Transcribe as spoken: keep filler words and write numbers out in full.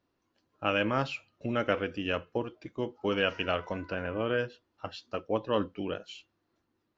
Además, una carretilla pórtico puede apilar contenedores hasta cuatro alturas.